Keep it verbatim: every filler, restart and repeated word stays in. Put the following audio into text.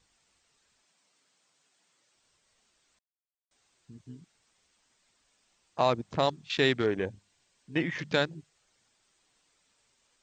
Hı hı. Abi tam şey böyle. Ne üşüten